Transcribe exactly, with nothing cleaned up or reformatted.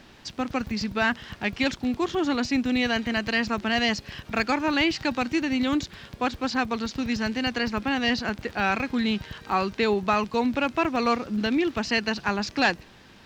per participar aquí als concursos a la sintonia d'Antena tres del Penedès. Recorda, Aleix, que a partir de dilluns pots passar pels estudis d'Antena tres del Penedès a, a recollir el teu val compra per valor de mil pessetes a l'Esclat.